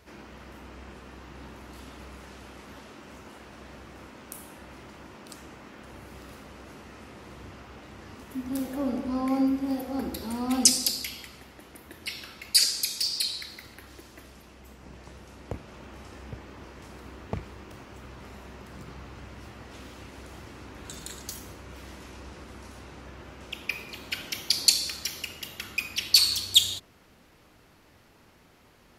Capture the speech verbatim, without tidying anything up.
เทอ่อนๆเทอ่อนๆ